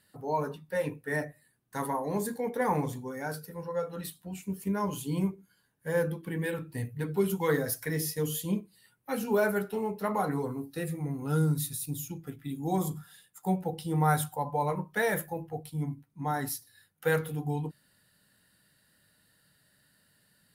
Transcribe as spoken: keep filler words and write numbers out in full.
bola de pé em pé, estava onze contra onze. O Goiás teve um jogador expulso no finalzinho é, do primeiro tempo. Depois o Goiás cresceu sim, mas o Everton não trabalhou, não teve um lance assim super perigoso, ficou um pouquinho mais com a bola no pé, ficou um pouquinho mais perto do gol do